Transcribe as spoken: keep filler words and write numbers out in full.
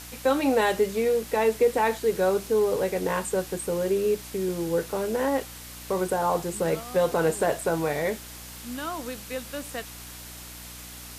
Filming that, did you guys get to actually go to like a NASA facility to work on that? Or was that all just like no. built on a set somewhere? No, we built the set